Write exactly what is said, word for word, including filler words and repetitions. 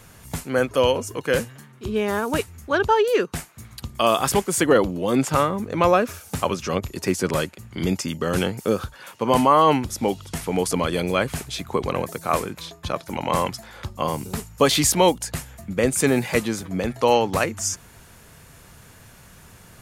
Menthols, okay. Yeah, wait, what about you? Uh, I smoked a cigarette one time in my life. I was drunk. It tasted like minty burning. Ugh. But my mom smoked for most of my young life. She quit when I went to college. Shout out to my moms. Um, but she smoked Benson and Hedges menthol lights.